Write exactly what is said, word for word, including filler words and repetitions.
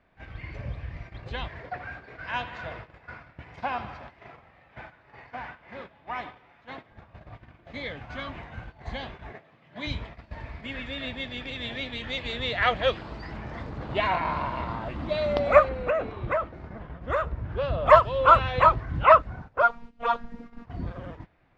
Jump. Out jump. Come jump. Back, hook, right. Jump. Here, jump, jump. Weave. Weave, weave, weave, weave, weave, weave, weave, weave, weave, weave. Out hook. Yeah. Yay. Good boy.